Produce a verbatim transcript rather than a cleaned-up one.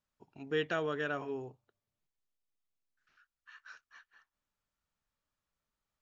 बेटा वगैरह हो।